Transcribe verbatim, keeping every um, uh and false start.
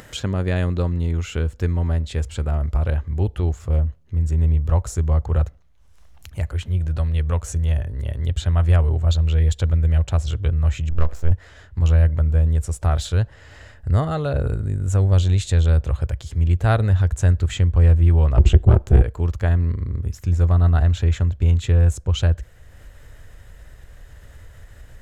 przemawiają do mnie już w tym momencie. Sprzedałem parę butów, między innymi Broxy, bo akurat jakoś nigdy do mnie Broxy nie, nie, nie przemawiały. Uważam, że jeszcze będę miał czas, żeby nosić Broxy, może jak będę nieco starszy. No ale zauważyliście, że trochę takich militarnych akcentów się pojawiło, na przykład kurtka M, stylizowana na M sześćdziesiąt pięć z poszetki.